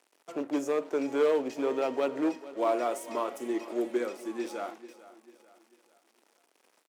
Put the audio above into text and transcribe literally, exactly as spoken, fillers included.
Je me présente Thunder, originaire de la Guadeloupe. Voilà, Martinique, Robert, c'est déjà.